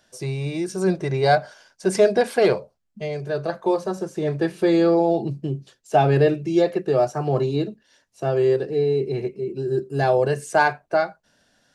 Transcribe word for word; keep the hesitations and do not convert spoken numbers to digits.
Sí, se sentiría, se siente feo. Entre otras cosas, se siente feo saber el día que te vas a morir, saber eh, eh, eh, la hora exacta.